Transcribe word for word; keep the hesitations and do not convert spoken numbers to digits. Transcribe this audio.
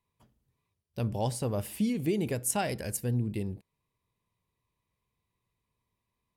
Dann brauchst du aber viel weniger Zeit, als wenn du den